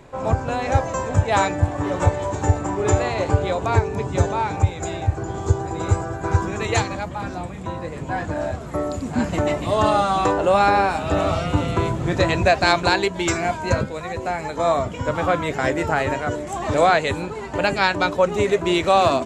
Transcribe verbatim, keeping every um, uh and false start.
หมดเลยครับทุกอย่างเกี่ยวกับอูคูเลเล่เกี่ยวบ้างไม่เกี่ยวบ้างนี่มีอันนี้หาซื้อได้ยากนะครับบ้านเราไม่มีจะเห็นได้แต่โอ้ฮัลโหลคือจะเห็นแต่ตามร้านลิบบีนะครับที่เอาตัวนี้ไปตั้งแล้วก็จะไม่ค่อยมีขายที่ไทยนะครับแต่ว่าเห็นพนักงานบางคนที่ลิบบีก็